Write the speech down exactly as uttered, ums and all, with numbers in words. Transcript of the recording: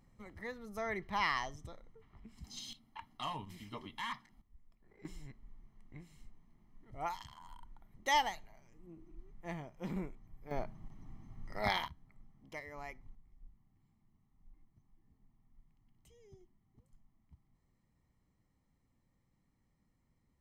But Christmas already passed. Oh, you got me. Ah! Ah! Damn it! Uh, uh, got your leg.